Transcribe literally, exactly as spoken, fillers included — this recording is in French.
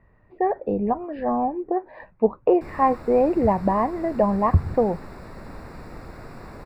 et l'enjambe pour écraser la balle dans l'arceau.